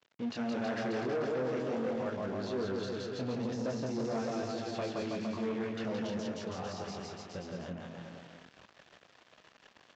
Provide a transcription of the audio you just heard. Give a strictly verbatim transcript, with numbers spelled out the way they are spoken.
In terms of actual warfare, they form part of the reserves, and when the necessity arises to fight with even greater intelligence and ferocity than the men.